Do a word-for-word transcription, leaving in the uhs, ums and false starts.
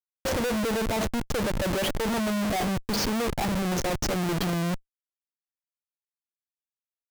Совет будет активно поддержку гуманитарных усилий Организации Объединенных